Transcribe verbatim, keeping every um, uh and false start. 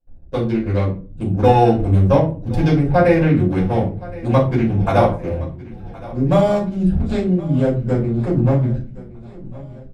것들 제가 좀 물어보면서 구체적인 사례를 요구해서 음악들을 좀 받아왔어요. 음악이 소재인 이야기가 되니까 음악이